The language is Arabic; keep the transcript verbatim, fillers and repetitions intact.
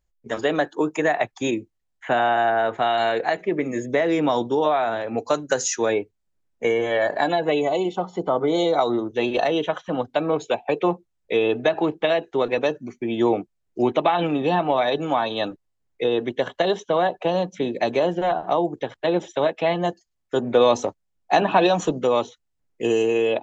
انت زي ما تقول كده اكيد. ف... فالاكل بالنسبه لي موضوع مقدس شويه. إيه، انا زي اي شخص طبيعي او زي اي شخص مهتم بصحته، إيه، باكل ثلاث وجبات في اليوم، وطبعا ليها مواعيد معينه. إيه، بتختلف سواء كانت في الاجازه او بتختلف سواء كانت في الدراسه. انا حاليا في الدراسه. إيه،